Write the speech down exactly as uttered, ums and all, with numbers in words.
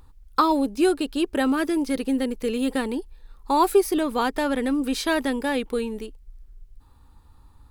ఆ ఉద్యోగికి ప్రమాదం జరిగిందని తెలియగానే ఆఫీసులో వాతావరణం విషాదంగా అయిపొయింది.